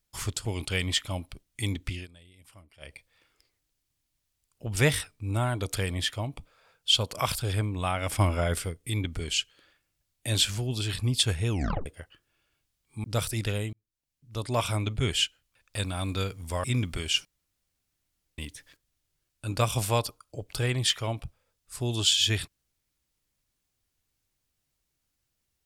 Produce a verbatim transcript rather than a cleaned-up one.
voor een trainingskamp in de Pyreneeën in Frankrijk. Op weg naar dat trainingskamp zat achter hem Lara van Ruiven in de bus. En ze voelde zich niet zo heel lekker. Dacht iedereen, dat lag aan de bus. En aan de war in de bus. Niet. Een dag of wat op trainingskamp voelde ze zich